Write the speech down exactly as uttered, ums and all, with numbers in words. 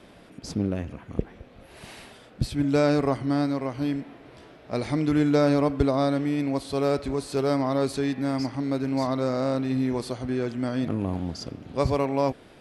بسم الله الرحمن الرحيم. بسم الله الرحمن الرحيم. الحمد لله رب العالمين، والصلاة والسلام على سيدنا محمد وعلى آله وصحبه أجمعين. اللهم صل. غفر الله